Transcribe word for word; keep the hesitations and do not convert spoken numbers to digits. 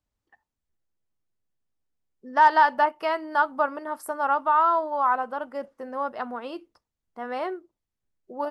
لا لا، ده كان اكبر منها في سنة رابعة وعلى درجة ان هو يبقى معيد. تمام.